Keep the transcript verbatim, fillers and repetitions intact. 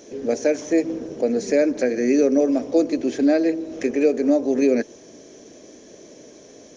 basarse cuando se han transgredido normas constitucionales, que creo que no ha ocurrido en el